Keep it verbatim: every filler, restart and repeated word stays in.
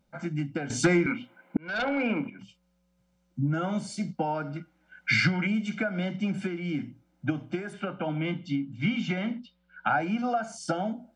de terceiros não índios não se pode juridicamente inferir do texto atualmente vigente a ilação